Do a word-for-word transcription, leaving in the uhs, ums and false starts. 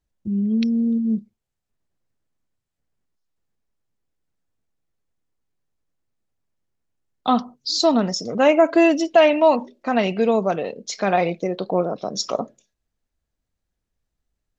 うーん。あ、そうなんですね。大学自体もかなりグローバル力入れてるところだったんですか？